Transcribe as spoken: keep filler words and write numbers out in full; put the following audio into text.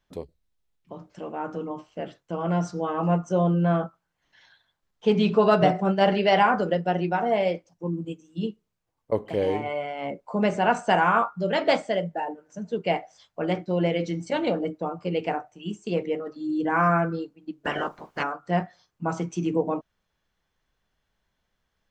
Ho trovato un'offertona su Amazon che dico, vabbè, Ma quando arriverà, dovrebbe arrivare tipo lunedì. ok, Eh, come sarà, sarà, dovrebbe essere bello, nel senso che ho letto le recensioni, ho letto anche le caratteristiche, pieno di rami, quindi bello abbondante, ma se ti dico quanto